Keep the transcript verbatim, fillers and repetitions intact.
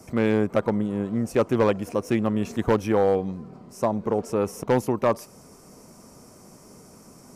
Mamy taką inicjatywę legislacyjną, jeśli chodzi o sam proces konsultacji.